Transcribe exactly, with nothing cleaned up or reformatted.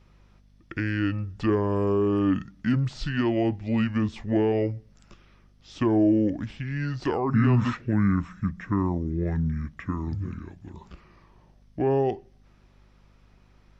and uh, M C L, I believe, as well. So he's already Usually on the... if you tear one, you tear the other. Well,